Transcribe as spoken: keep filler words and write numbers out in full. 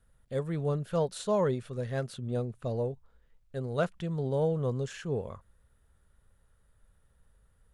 Everyone felt sorry for the handsome young fellow, and left him alone on the shore.